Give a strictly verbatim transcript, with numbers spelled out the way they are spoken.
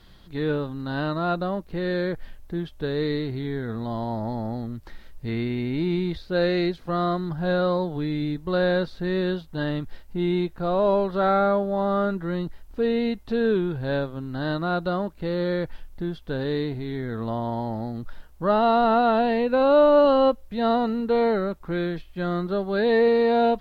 give, and I don't care to stay here long. He saves from hell, we bless his name. He calls our wandering feet to heaven, and I don't care to stay here long. Right up yonder, Christians, away up